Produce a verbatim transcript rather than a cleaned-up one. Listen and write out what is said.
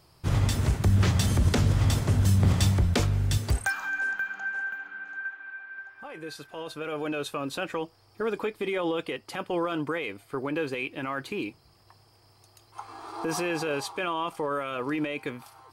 Hi, this is Paul Acevedo of Windows Phone Central, here with a quick video look at Temple Run Brave for Windows eight and R T. This is a spin-off or a remake of